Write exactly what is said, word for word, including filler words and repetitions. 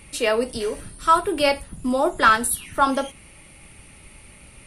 share with you how to get more plants from the